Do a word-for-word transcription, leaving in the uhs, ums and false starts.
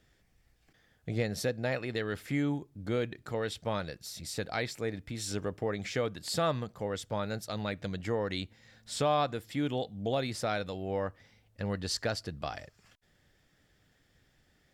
Again, said Knightley, there were few good correspondents. He said isolated pieces of reporting showed that some correspondents, unlike the majority, saw the futile, bloody side of the war and were disgusted by it.